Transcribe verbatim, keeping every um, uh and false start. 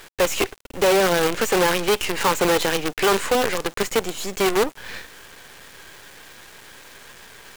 Parce que d'ailleurs, une fois ça m'est arrivé que, enfin ça m'est déjà arrivé plein de fois, genre de poster des vidéos